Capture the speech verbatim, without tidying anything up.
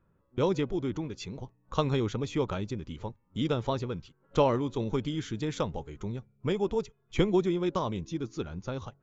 了解部队中的情况，看看有什么需要改进的地方。一旦发现问题，赵尔如总会第一时间上报给中央。没过多久，全国就因为大面积的自然灾害